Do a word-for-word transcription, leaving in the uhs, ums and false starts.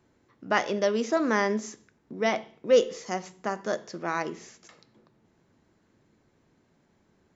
but in the recent months rat rates have started to rise